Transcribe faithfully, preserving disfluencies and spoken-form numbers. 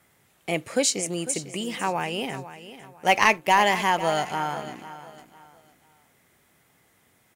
and pushes me to be how I am. Like, I gotta have a, um,